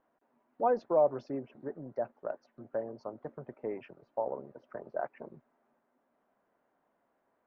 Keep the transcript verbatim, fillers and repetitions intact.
Wise Broad received written death threats from fans on different occasions following this transaction.